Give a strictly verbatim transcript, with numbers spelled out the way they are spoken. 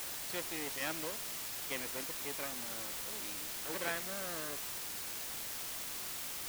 Sí, estoy deseando que me cuentes qué traemos hoy. Hoy traemos